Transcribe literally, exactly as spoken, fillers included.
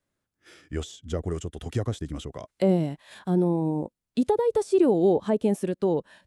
よし、じゃあこれをちょっと解き明かしていきましょうか。ええ、あのいただいた資料を拝見すると、